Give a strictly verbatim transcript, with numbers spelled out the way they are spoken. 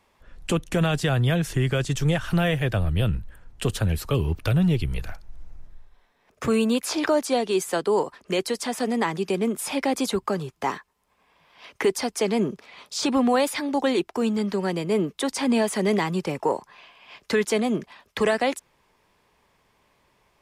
쫓겨나지 아니할 세 가지 중에 하나에 해당하면 쫓아낼 수가 없다는 얘기입니다. 부인이 칠거지약이 있어도 내쫓아서는 아니 되는 세 가지 조건이 있다. 그 첫째는 시부모의 상복을 입고 있는 동안에는 쫓아내어서는 아니 되고, 둘째는 돌아갈